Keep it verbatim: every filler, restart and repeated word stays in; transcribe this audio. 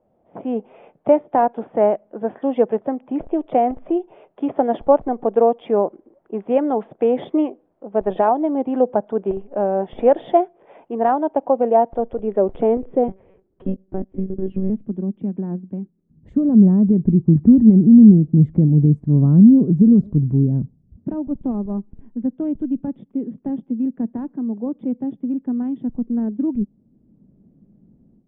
si te statuse zaslužijo predvsem tisti učenci, ki so na športnem področju izjemno uspešni v državnem merilu, pa tudi uh, širše. In ravno tako velja to tudi za učence, ki pa se izobražujejo z področja glasbe. Šola mlade pri kulturnem in umetniškem udejstvovanju zelo spodbuja. Prav gotovo. Zato je tudi pač ta številka taka, mogoče je ta številka manjša kot na drugih